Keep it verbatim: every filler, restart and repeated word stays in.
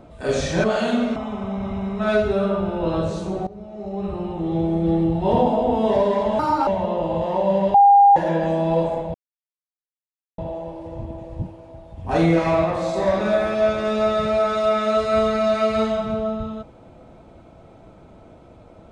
أشهد أن محمدًا رسول الله. حي على الصلاة.